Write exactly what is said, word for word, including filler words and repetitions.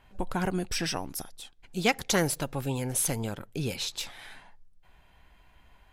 pokarmy przyrządzać. Jak często powinien senior jeść?